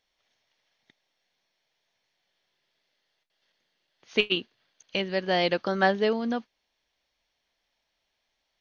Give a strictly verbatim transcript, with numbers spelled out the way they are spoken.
Sí, es verdadero. Con más de uno